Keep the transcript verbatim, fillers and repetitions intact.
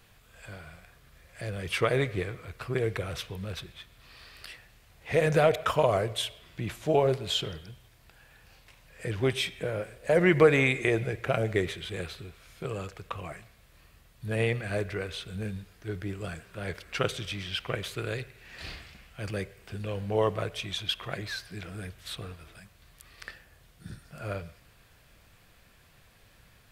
Uh, and I try to give a clear gospel message. Hand out cards before the sermon, in which uh, everybody in the congregation is asked to fill out the card. Name, address, and then there'll be a line. I've trusted Jesus Christ today. I'd like to know more about Jesus Christ, you know, that sort of a thing. Uh,